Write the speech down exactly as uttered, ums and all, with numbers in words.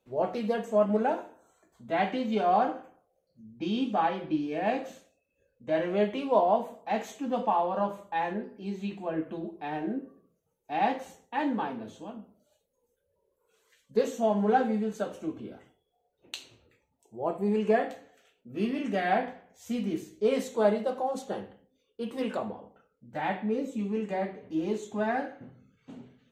What is that formula? That is your d by dx derivative of x to the power of n is equal to n x n minus one. This formula we will substitute here. What we will get? We will get, see this, a square is the constant. It will come out. That means you will get a square